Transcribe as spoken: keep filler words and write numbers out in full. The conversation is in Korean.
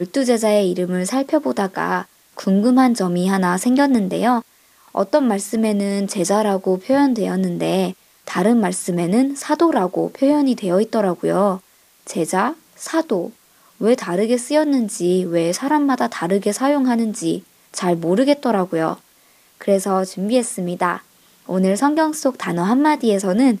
열두 제자의 이름을 살펴보다가 궁금한 점이 하나 생겼는데요. 어떤 말씀에는 제자라고 표현되었는데 다른 말씀에는 사도라고 표현이 되어 있더라고요. 제자, 사도, 왜 다르게 쓰였는지, 왜 사람마다 다르게 사용하는지 잘 모르겠더라고요. 그래서 준비했습니다. 오늘 성경 속 단어 한마디에서는